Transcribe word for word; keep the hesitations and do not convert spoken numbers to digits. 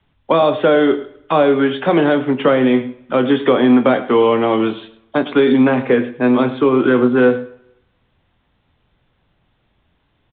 Well, so I was coming home from training. I just got in the back door and I was absolutely knackered, and I saw that there was a